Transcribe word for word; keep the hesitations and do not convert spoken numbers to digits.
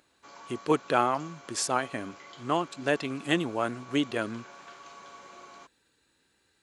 he put down beside him, not letting anyone read them.